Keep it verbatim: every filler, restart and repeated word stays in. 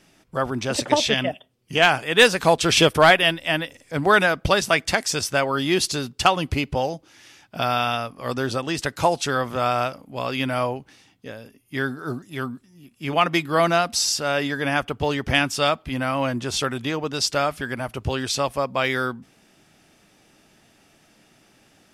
Reverend Jessica Shen. Yeah, it is a culture shift, right? And and and we're in a place like Texas that we're used to telling people, uh, or there's at least a culture of, uh, well, you know, uh, you're you're you want to be grown-ups, uh, you're going to have to pull your pants up, you know, and just sort of deal with this stuff. You're going to have to pull yourself up by your